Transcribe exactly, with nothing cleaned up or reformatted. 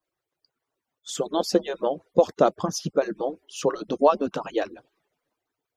Son enseignement porta principalement sur le droit notarial.